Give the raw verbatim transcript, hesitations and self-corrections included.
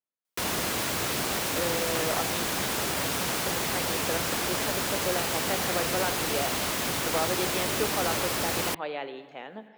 Ö, amit amit megnézted azt a képet, és akkor lehet hetente vagy valamilyen. Szóval, hogy egy ilyen tök alapot kb. Ne halljál éhen.